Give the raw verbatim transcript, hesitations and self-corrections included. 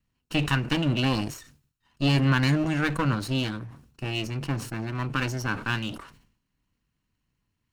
que canta en inglés. Y el man es muy reconocido, que dicen que usted ese man parece satánico.